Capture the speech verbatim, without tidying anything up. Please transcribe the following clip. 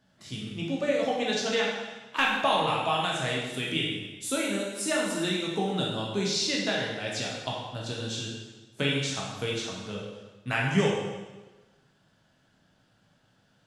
停，你不被后面的车辆按爆喇叭，那才随便。所以呢，这样子的一个功能哦，对现代人来讲哦，那真的是非常非常的难用。